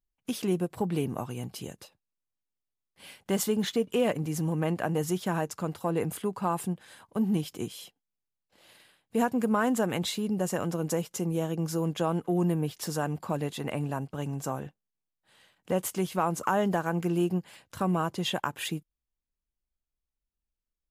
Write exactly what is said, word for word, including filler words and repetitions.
Ich lebe problemorientiert. Deswegen steht er in diesem Moment an der Sicherheitskontrolle im Flughafen und nicht ich. Wir hatten gemeinsam entschieden, dass er unseren sechzehnjährigen Sohn John ohne mich zu seinem College in England bringen soll. Letztlich war uns allen daran gelegen, traumatische Abschiede